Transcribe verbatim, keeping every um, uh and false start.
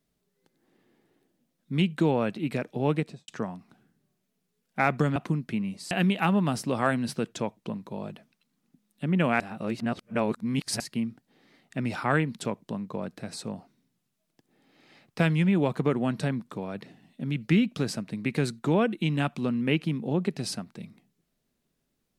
Mi God igar oget strong. Abram apun pinis. Ami amamas lo harim nes le tok blon God. Ami no at ois nel no mix skim. Ami harim tok blon God taso. Time you me walk about one time God. Ami big play something because God inaplon make him oget something.